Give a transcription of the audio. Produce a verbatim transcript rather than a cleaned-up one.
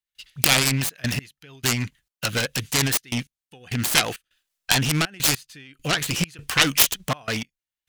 gains and his building of a, a dynasty for himself. And he manages to, or actually he's approached by